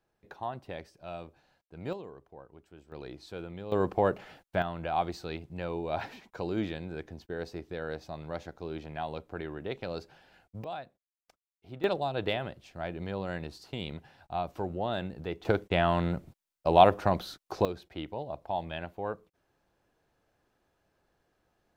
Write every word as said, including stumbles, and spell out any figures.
context of the Mueller report, which was released. So the Mueller report found obviously no uh, collusion. The conspiracy theorists on Russia collusion now look pretty ridiculous, but he did a lot of damage, right? Mueller and his team. Uh, for one, they took down a lot of Trump's close people, uh, Paul Manafort,